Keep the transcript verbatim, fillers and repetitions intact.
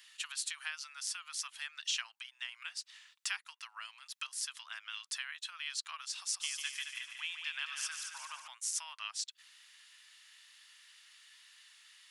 Each of us two has in the service of him that shall be nameless tackled the Romans, both civil and military, till he has got as husky as if it had been weaned and ever since brought up on sawdust.